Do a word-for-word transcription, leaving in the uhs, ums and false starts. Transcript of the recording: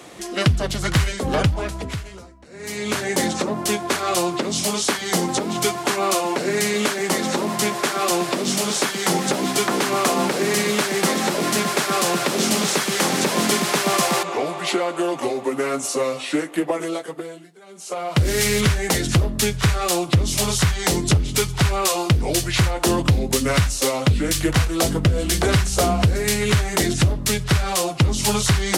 Left touches a key, like what the key, like. Hey ladies, drop it down, just wanna see you touch the ground. Hey ladies, drop it down, just wanna see you touch the ground. Hey ladies, drop it down, just wanna see you touch the ground. Don't be shy, girl, go bonanza. Shake your body like a belly dancer. Hey ladies, drop it down, just wanna see you touch the ground. Don't be shy, girl, go bonanza. Shake your body like a belly dancer. Hey ladies, drop it down, just wanna see you